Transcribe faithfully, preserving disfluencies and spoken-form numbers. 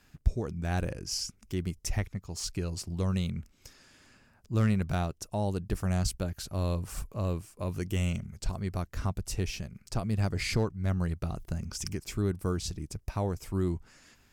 important that is. It gave me technical skills, learning learning about all the different aspects of, of, of the game. It taught me about competition. It taught me to have a short memory about things, to get through adversity, to power through